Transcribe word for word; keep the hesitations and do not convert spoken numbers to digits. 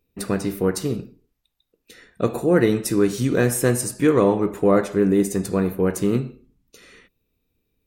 twenty fourteen. According to a U S Census Bureau report released in twenty fourteen,